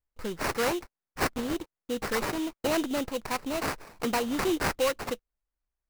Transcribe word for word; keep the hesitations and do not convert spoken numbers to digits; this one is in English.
improve strength, speed, nutrition, and mental toughness, and by using sports to